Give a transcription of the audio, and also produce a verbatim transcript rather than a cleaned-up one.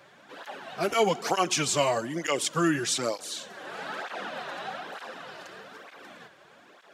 I know what crunches are. You can go screw yourselves.